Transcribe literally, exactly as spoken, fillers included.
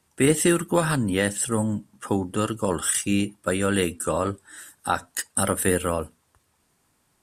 Beth yw'r gwahaniaeth rhwng powdr golchi biolegol ac arferol?